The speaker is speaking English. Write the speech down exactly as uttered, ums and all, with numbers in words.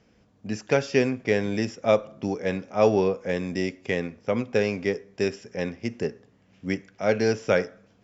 Discussion can last up to an hour and they can sometime get tense and heated with other side